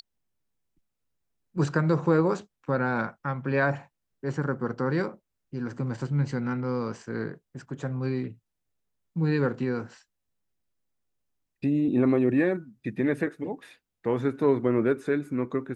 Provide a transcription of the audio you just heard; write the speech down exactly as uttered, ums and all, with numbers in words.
buscando juegos para ampliar ese repertorio y los que me estás mencionando se escuchan muy, muy divertidos. Sí, y la mayoría, si tienes Xbox, todos estos, bueno, Dead Cells no creo que